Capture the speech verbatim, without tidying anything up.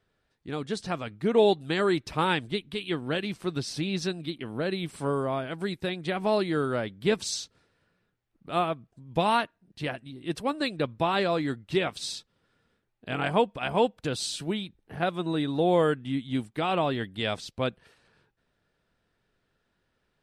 you know, just have a good old merry time. Get get you ready for the season. Get you ready for uh, everything. Do you have all your uh, gifts uh, bought? Yeah, it's one thing to buy all your gifts, and I hope I hope to sweet heavenly Lord you you've got all your gifts, but